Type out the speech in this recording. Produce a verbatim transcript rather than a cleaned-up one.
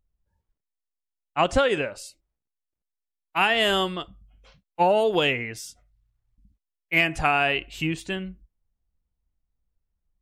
I'll tell you this. I am always anti-Houston